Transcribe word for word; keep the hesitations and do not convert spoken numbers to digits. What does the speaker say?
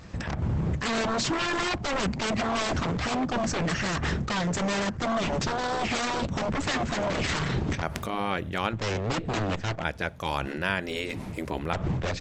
ช่วยเล่าประวัติการทำงานของท่านกงสุลนะคะก่อนจะมารับตำแหน่งที่นี่ให้ผมผู้ฟังฟังหน่อยค่ะครับก็ย้อนไปนิดนึงนะครับอาจจะก่อนหน้านี้ที่ผมรับราช